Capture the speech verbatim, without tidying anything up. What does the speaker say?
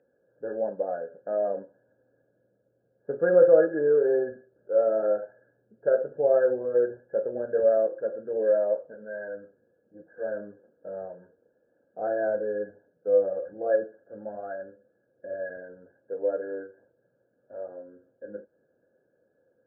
they're warm buys. Um, so pretty much all you do is uh, cut the plywood, cut the window out, cut the door out, and then you trim. Um, I added the lights to mine and the letters um, and the